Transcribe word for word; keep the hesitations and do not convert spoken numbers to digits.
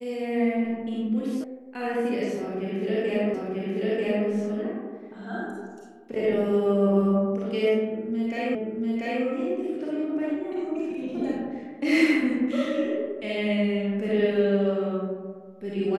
impulso a decir eso, que prefiero quedarme sola, pero porque me me caigo bien, disfruto mi compañía, no me siento sola. Eh, pero, pero igual.